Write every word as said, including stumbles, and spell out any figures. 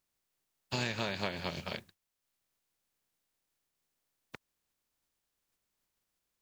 はいはいはいはいはい。